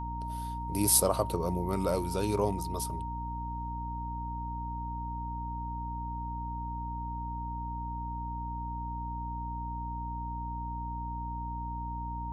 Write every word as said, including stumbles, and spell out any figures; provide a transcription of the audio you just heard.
دي الصراحة بتبقى مملة أوي، زي رامز مثلا.